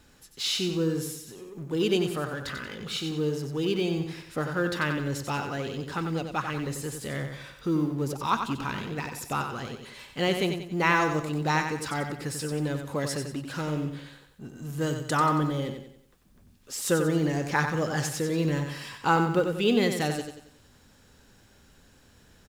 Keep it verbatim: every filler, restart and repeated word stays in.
she was waiting for her time. She was waiting for her time in the spotlight and coming up behind a sister who was occupying that spotlight. And I think now looking back, it's hard because Serena, of course, has become the dominant Serena, capital S Serena. Um, but Venus as a